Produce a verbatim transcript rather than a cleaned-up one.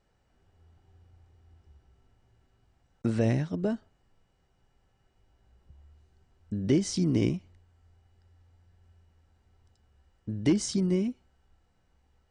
Verbe dessiner, dessiner,